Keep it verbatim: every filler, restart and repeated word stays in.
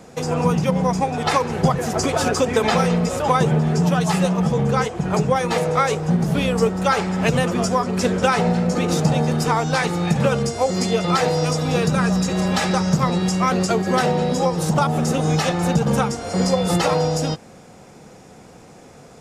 When I was young, my homie told me watch this bitch, you could mind despise. Try set up a guy, and why was I fear a guy, and everyone can die. Bitch nigga tell lies, blood over your eyes, and realize kids with that come on a ride. We won't stop until we get to the top. We won't stop until